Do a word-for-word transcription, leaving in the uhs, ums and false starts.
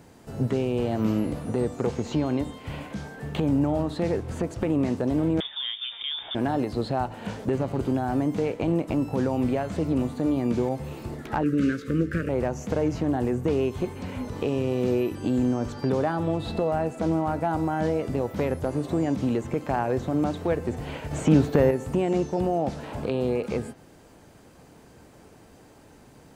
de, de profesiones que no se, se experimentan en universidades nacionales. O sea, desafortunadamente en, en Colombia seguimos teniendo algunas como carreras tradicionales de eje eh, y no exploramos toda esta nueva gama de, de ofertas estudiantiles que cada vez son más fuertes. Si ustedes tienen como eh,